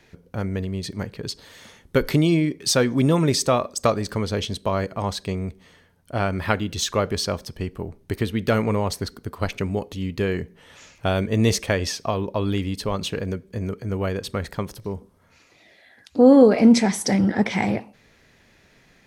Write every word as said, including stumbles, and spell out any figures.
um, many music makers. But can you, so we normally start start these conversations by asking, um, how do you describe yourself to people? Because we don't want to ask this, the question, what do you do? Um, in this case, I'll I'll leave you to answer it in the in the in the way that's most comfortable. Oh, interesting. Okay.